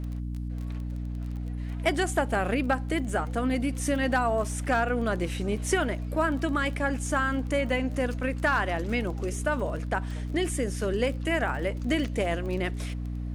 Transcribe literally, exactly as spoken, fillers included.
È già stata ribattezzata un'edizione da Oscar, una definizione quanto mai calzante da interpretare, almeno questa volta, nel senso letterale del termine.